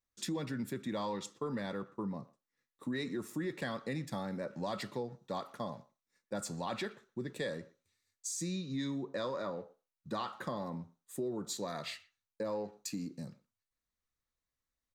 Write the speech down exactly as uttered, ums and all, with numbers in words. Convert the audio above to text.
two hundred fifty dollars per matter per month. Create your free account anytime at logical dot com. That's logic with a K, C U L L dot com forward slash L T N.